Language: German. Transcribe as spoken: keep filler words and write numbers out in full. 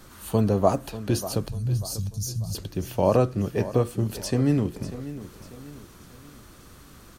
Von der Watt bis zur mit dem Fahrrad nur etwa fünfzehn Minuten.